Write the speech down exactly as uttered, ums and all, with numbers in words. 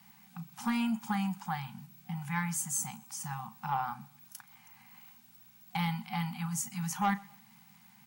plain, plain, plain, and very succinct. So, um, and and it was it was hard.